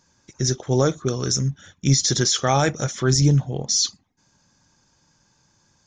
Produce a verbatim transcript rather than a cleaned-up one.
is a colloquialism used to describe a Frisian horse.